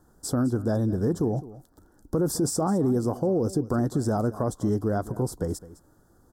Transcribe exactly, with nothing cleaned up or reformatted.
concerns of that individual, but of society as a whole as it branches out across geographical space.